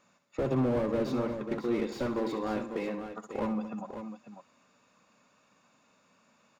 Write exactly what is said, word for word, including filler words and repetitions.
Furthermore, Reznor typically assembles a live band to perform with him.